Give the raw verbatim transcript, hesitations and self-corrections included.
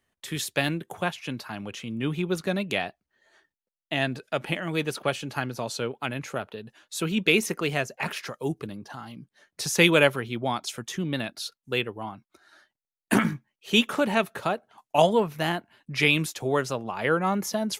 to spend question time, which he knew he was going to get. And apparently this question time is also uninterrupted. So he basically has extra opening time to say whatever he wants for two minutes later on. He could have cut all of that James Torr's a liar nonsense